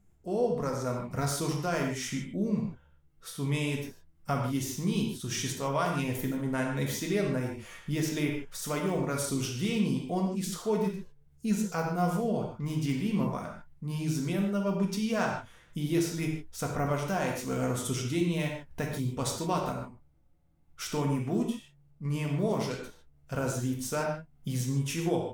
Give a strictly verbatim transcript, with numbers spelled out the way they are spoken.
образом рассуждающий ум сумеет объяснить существование феноменальной Вселенной, если в своем рассуждении он исходит из одного неделимого, неизменного бытия, и если сопровождает свое рассуждение таким постулатом: что-нибудь не может развиться из ничего.